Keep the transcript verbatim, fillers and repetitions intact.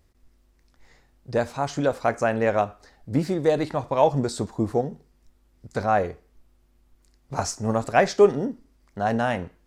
Der Fahrschüler fragt seinen Lehrer: Wie viel werde ich noch brauchen bis zur Prüfung? Drei. Was, nur noch drei Stunden? Nein, nein,